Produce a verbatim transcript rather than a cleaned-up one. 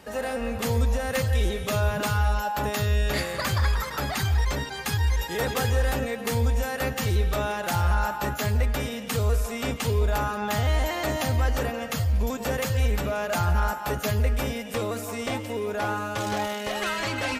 बजरंग गुजर की बारात, ये बजरंग गुजर की बारात चंडकी जोशीपुरा में, बजरंग गुजर की बारात चंडकी जोशीपुरा में।